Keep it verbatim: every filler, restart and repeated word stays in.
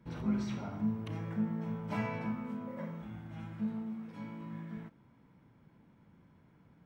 Todesfall.